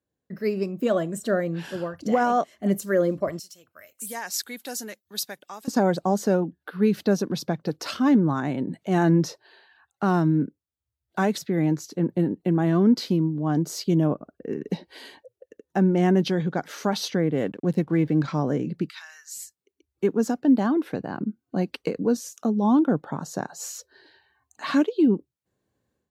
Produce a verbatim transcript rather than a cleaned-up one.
grieving feelings during the workday. Well, and it's really important to take breaks. Yes, grief doesn't respect office hours. Also, grief doesn't respect a timeline. And um, I experienced in, in, in my own team once, you know, a manager who got frustrated with a grieving colleague because it was up and down for them. Like, it was a longer process. How do you